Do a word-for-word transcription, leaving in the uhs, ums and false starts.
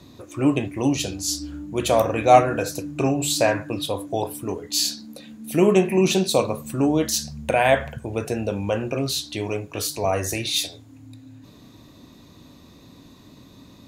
the fluid inclusions, which are regarded as the true samples of ore fluids. Fluid inclusions are the fluids trapped within the minerals during crystallization.